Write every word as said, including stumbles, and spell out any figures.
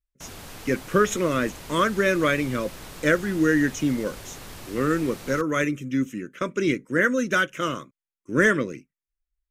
Get personalized, on-brand writing help everywhere your team works. Learn what better writing can do for your company at Grammarly dot com. Grammarly,